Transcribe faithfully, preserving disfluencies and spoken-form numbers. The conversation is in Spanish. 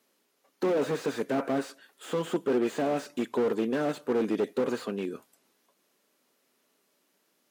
Todas estas etapas son supervisadas y coordinadas por el director de sonido.